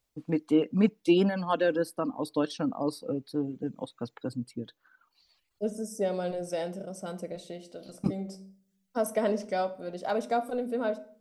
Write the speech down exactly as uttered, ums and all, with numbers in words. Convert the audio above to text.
Und mit, de mit denen hat er das dann aus Deutschland aus äh, zu den Oscars präsentiert. Das ist ja mal eine sehr interessante Geschichte. Das klingt fast gar nicht glaubwürdig. Aber ich glaube, von dem Film habe ich